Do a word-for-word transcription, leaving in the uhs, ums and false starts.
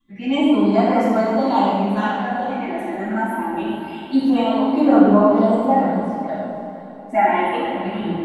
¿Tienes dudas después de la misma generaciones más tarde? Y fue algo que logró gracias a redes sociales. O sea, es increíble.